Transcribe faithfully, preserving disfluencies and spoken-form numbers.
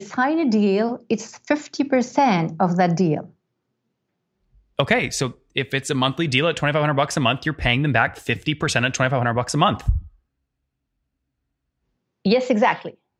sign a deal, it's fifty percent of that deal. Okay, so if it's a monthly deal at twenty-five hundred bucks a month, you're paying them back fifty percent at twenty-five hundred bucks a month. Yes, exactly.